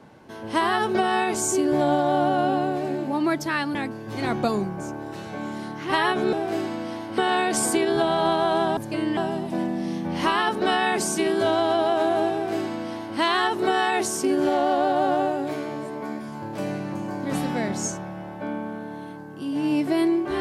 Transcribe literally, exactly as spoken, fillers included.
Have mercy, Lord. One more time in our, in our bones. Have mercy, Lord. Let's get it up. Have mercy, Lord. Have mercy, Lord. Here's the verse. Even